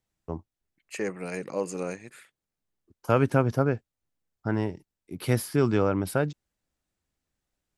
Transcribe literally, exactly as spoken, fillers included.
Cebrail, Azrail. Tabii tabii tabii. Hani Castiel diyorlar mesela.